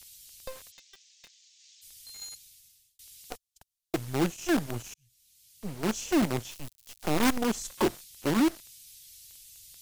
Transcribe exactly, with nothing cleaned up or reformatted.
もしもし、もしもし、聞こえますか？あれ？